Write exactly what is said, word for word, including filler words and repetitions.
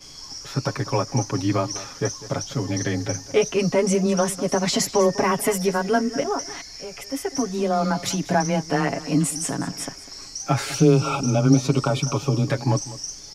se tak jako letmo podívat, jak pracují někde jinde. Jak intenzivní vlastně ta vaše spolupráce s divadlem byla? Jak jste se podílel na přípravě té inscenace? Asi nevím, jestli dokážu posoudit, jak moc